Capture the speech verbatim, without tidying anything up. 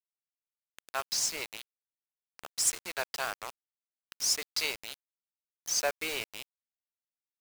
hamsini, hamsini na tano, sitini, sabini,